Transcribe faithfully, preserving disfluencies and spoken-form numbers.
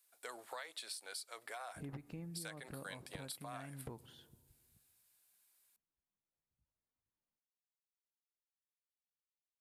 the righteousness of God. He became the Second author Corinthians of thirty-nine five. Books.